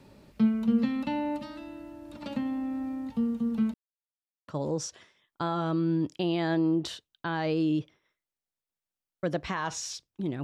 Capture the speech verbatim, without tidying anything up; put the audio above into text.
Um, and I, for the past, you know,